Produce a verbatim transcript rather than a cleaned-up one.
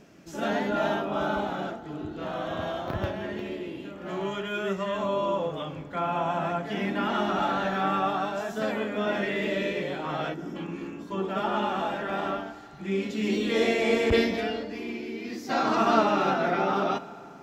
सलावतुल्लाह अलैहि। दूर हो हमका किनारा सरवरे आदम खुदारा, दीजिए जल्दी सहारा।